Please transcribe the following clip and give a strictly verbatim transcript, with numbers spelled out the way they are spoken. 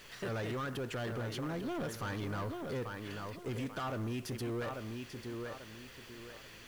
They're like, you want to do a drag brunch? I'm like, yeah, that's fine, you know. It, if you thought of me to do it,